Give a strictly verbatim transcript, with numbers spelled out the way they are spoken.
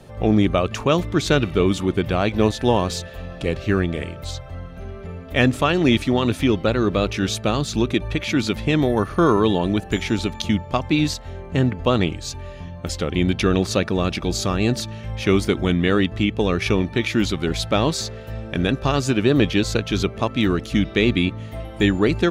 Only about twelve percent of those with a diagnosed loss get hearing aids. And finally, if you want to feel better about your spouse, look at pictures of him or her along with pictures of cute puppies and bunnies. A study in the journal Psychological Science shows that when married people are shown pictures of their spouse and then positive images such as a puppy or a cute baby, they rate their